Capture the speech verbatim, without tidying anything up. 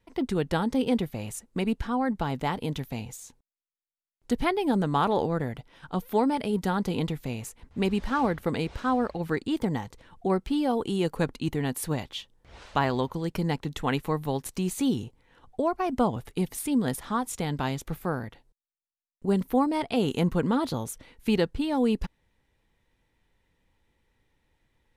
connected to a Dante interface may be powered by that interface. Depending on the model ordered, a Format A Dante interface may be powered from a Power over Ethernet or P O E-equipped Ethernet switch, by a locally connected twenty-four volts D C, or by both if seamless hot standby is preferred. When Format A input modules feed a P O E